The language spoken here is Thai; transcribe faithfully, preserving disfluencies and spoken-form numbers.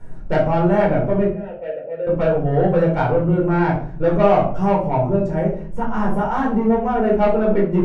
แต่ตอนแรกก็ไม่กล้าไปแต่พอเดินไปโอ้โหบรรยากาศร่มรื่นมากแล้วก็ข้าวของเครื่องใช้สะอาดสะอ้านดีมากๆเลยครับก็เลยไปหยิบ